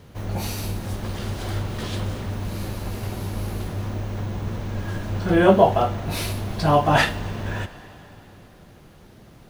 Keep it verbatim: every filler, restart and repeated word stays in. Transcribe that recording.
คือต้องบอกแบบจะเอาไป